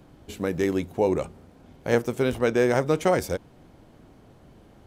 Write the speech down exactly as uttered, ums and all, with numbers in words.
My daily quota. I have to finish my day. I have no choice.